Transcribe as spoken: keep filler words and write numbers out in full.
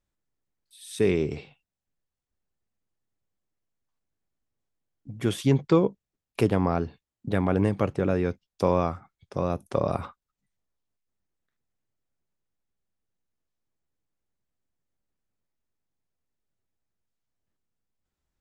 Sí. Yo siento que Yamal, Yamal en el partido la dio toda, toda, toda.